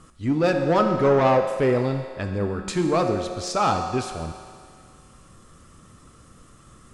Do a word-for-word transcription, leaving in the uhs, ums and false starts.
You let one go out Phelan, and there were two others beside this one.